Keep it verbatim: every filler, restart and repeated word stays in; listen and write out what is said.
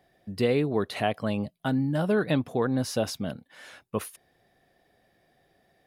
Today, we're tackling another important assessment. Before